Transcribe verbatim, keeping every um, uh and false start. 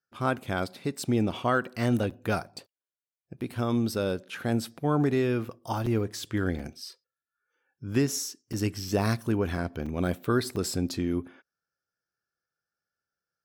podcast hits me in the heart and the gut. It becomes a transformative audio experience. This is exactly what happened when I first listened to